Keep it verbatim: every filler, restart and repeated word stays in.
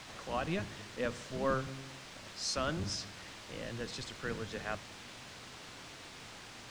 Claudia. They have four sons, and it's just a privilege to have them.